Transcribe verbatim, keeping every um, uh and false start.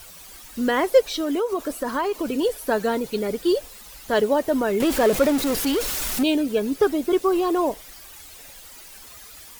Magic షోలో ఒక సహాయకుడిని సగానికి నరికి, తరువాత మళ్ళీ కలపడం చూసి నేను ఎంత బెదిరిపోయానో.